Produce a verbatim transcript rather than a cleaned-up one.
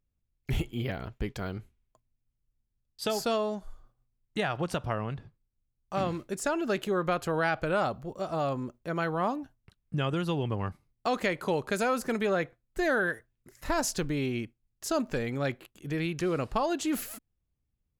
Yeah, big time. So, so yeah, what's up, Harland? Um, it sounded like you were about to wrap it up. Um, am I wrong? No, there's a little bit more. Okay, cool. Because I was going to be like, there has to be something. Like, did he do an apology? F-